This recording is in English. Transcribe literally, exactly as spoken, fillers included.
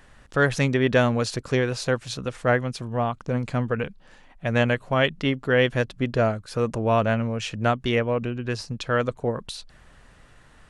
First thing to be done was to clear the surface of the fragments of rock that encumbered it, and then a quite deep grave had to be dug so that the wild animals should not be able to disinter the corpse.